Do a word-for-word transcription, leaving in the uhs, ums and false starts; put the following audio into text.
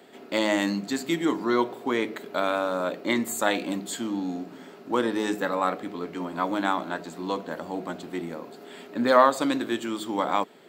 and just give you a real quick uh, insight into what it is that a lot of people are doing. I went out and I just looked at a whole bunch of videos, and there are some individuals who are out